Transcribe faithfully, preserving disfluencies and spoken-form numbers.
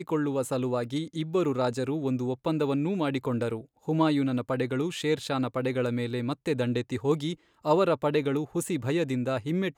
ಕೊಳ್ಳುವ ಸಲುವಾಗಿ ಇಬ್ಬರು ರಾಜರು ಒಂದು ಒಪ್ಪಂದವನ್ನೂ ಮಾಡಿಕೊಂಡರು, ಹುಮಾಯೂನನ ಪಡೆಗಳು ಶೇರ್ ಷಾನ ಪಡೆಗಳ ಮೇಲೆ ಮತ್ತೆ ದಂಡೆತ್ತಿ ಹೋಗಿ, ಅವರ ಪಡೆಗಳು ಹುಸಿ ಭಯದಿಂದ ಹಿಮ್ಮೆಟ್ಟುವಂತೆ